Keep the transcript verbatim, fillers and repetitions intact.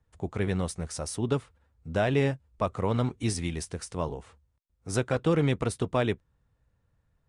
кровеносных сосудов, далее по кронам извилистых стволов, за которыми проступали